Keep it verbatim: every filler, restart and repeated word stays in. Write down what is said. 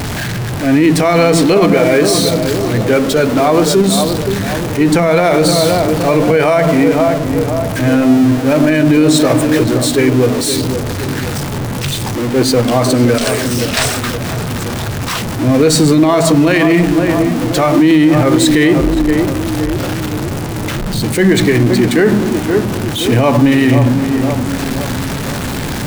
And he taught us little guys, like Deb said, novices. He taught us how to play hockey, and that man knew his stuff because it stayed with us. Like I said, awesome guy. Well, this is an awesome lady who taught me how to skate. It's a figure skating teacher. She helped me